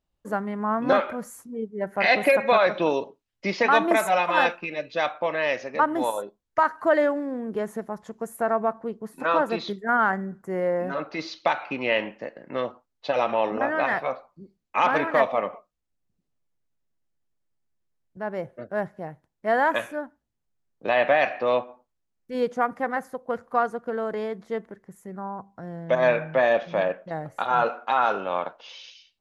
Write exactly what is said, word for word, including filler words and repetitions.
Scusami, ma non è No, possibile fare e che questa vuoi cosa. tu? Ti sei Ma mi comprata la spacco, macchina giapponese, che ma mi vuoi? spacco le unghie se faccio questa roba qui. Questa Non cosa ti, è s- pesante. non ti spacchi niente, no, c'è la Ma molla. non Dai, è, for- ma apri il non è che... cofano. Vabbè, Eh, ok. E eh, adesso? L'hai aperto? Sì, ci ho anche messo qualcosa che lo regge perché sennò eh, Per- mi Perfetto. testa. Al- allora.